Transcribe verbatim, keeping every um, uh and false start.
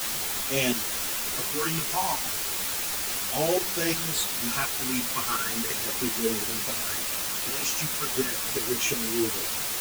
And according to Paul, all things you have to leave behind and have to leave behind, lest you forget the rich and rule.